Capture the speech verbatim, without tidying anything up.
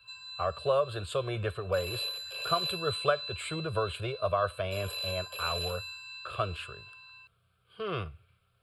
Our clubs, in so many different ways, come to reflect the true diversity of our fans and our country. Hmm.